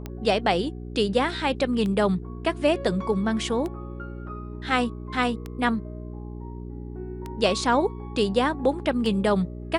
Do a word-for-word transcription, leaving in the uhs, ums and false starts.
Giải bảy, trị giá hai trăm nghìn đồng, các vé tận cùng mang số hai hai năm. Giải sáu, trị giá bốn trăm nghìn đồng,